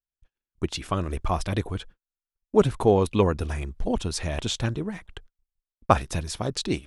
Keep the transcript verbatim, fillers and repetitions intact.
which he finally passed adequate, would have caused Laura Delane Porter's hair to stand erect. But it satisfied Steve.